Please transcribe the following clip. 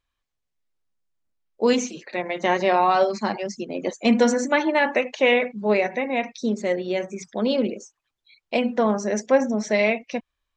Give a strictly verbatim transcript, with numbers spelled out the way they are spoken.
Uy, sí, créeme, ya llevaba dos años sin ellas. Entonces, imagínate que voy a tener quince días disponibles. Entonces, pues no sé qué